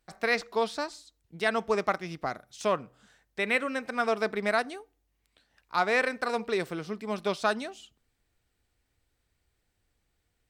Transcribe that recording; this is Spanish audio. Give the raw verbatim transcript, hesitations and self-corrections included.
tres cosas ya no puede participar. Son tener un entrenador de primer año, haber entrado en playoff en los últimos dos años